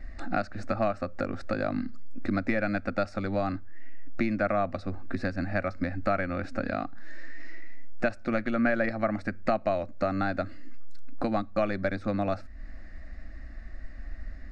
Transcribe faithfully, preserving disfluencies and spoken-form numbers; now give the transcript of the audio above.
äskeisestä haastattelusta. Ja kyllä mä tiedän, että tässä oli vaan pintaraapasu kyseisen herrasmiehen tarinoista. Ja tästä tulee kyllä meille ihan varmasti tapa ottaa näitä kovan kaliberin suomalais